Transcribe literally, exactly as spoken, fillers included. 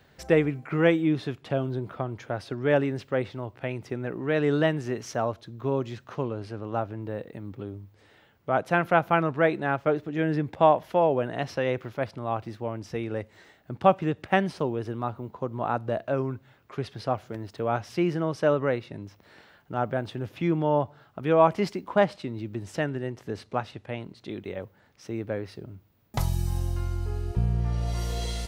David, great use of tones and contrasts, a really inspirational painting that really lends itself to gorgeous colours of a lavender in bloom. Right, time for our final break now, folks, but join us in part four when S I A professional artist Warren Seeley and popular pencil wizard Malcolm Cudmore add their own Christmas offerings to our seasonal celebrations. And I'll be answering a few more of your artistic questions you've been sending into the Splash of Paint studio. See you very soon.